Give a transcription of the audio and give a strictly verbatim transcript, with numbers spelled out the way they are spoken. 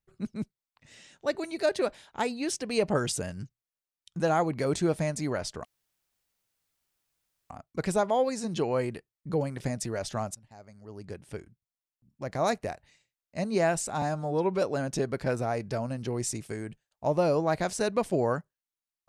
Like when you go to a, I used to be a person that I would go to a fancy restaurant because I've always enjoyed going to fancy restaurants and having really good food. Like I like that. And yes, I am a little bit limited because I don't enjoy seafood. Although, like I've said before,